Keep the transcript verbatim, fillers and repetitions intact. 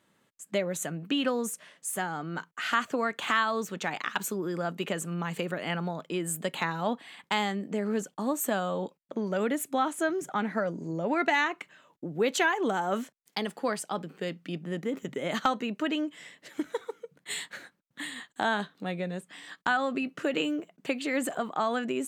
There were some beetles, some Hathor cows, which I absolutely love because my favorite animal is the cow. And there was also lotus blossoms on her lower back, which I love. And of course, I'll be, be, be, be, be I'll be putting... Ah, oh, my goodness. I will be putting pictures of all of these